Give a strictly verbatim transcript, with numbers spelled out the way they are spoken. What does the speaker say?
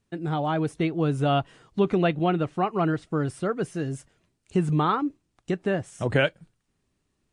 and how Iowa State was uh, looking like one of the front runners for his services. His mom, get this. Okay.